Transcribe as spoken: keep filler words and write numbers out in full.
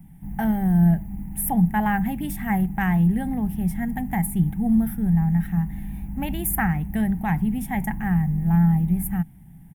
เอ่อส่งตารางให้พี่ชัยไปเรื่องโลเคชั่นตั้งแต่สี่ทุ่มเมื่อคืนแล้วนะคะไม่ได้สายเกินกว่าที่พี่ชัยจะอ่านไลน์ด้วยซ้ำ